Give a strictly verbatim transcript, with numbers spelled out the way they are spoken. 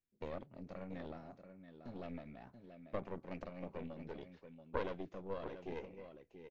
per entrare nella, entrare nella, nell'M M A, proprio per entrare in quel mondo lì. Poi la vita vuole che